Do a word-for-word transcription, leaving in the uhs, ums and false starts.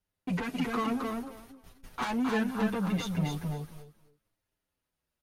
He got the call, Ali ran out of the store.